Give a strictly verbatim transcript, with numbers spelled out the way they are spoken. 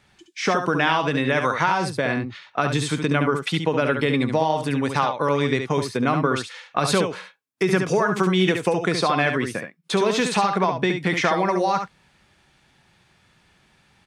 sharper now than it ever has been, uh, just with the number of people that are getting involved and with how early they post the numbers. Uh, so it's important for me to focus on everything. So let's just talk about big picture. I want to walk